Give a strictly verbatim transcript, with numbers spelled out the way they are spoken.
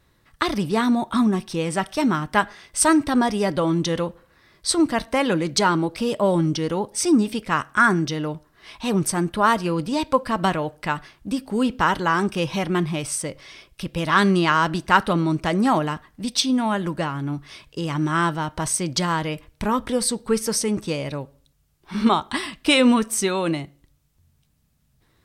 Arriviamo a una chiesa chiamata Santa Maria d'Ongero. Su un cartello leggiamo che Ongero significa angelo. È un santuario di epoca barocca, di cui parla anche Hermann Hesse, che per anni ha abitato a Montagnola, vicino a Lugano, e amava passeggiare proprio su questo sentiero. Ma che emozione!